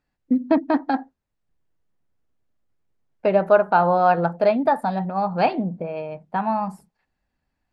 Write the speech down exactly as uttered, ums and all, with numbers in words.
Pero por favor, los treinta son los nuevos veinte. Estamos